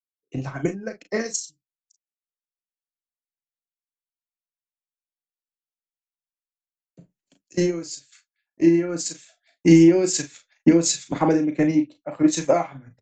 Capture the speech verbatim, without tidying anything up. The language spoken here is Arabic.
اللي عامل لك قاسي. يوسف، يوسف، يوسف، يوسف محمد الميكانيكي، أخو يوسف أحمد.